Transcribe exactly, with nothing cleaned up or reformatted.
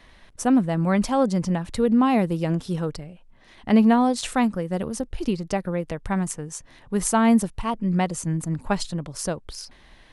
Some of them were intelligent enough to admire the young Quixote, and acknowledged frankly that it was a pity to decorate their premises with signs of patent medicines and questionable soaps.